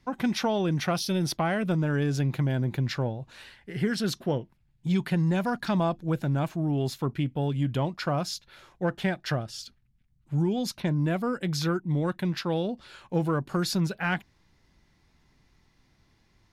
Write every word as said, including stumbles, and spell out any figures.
more control in Trust and Inspire than there is in Command and Control. Here's his quote. You can never come up with enough rules for people you don't trust or can't trust. Rules can never exert more control over a person's act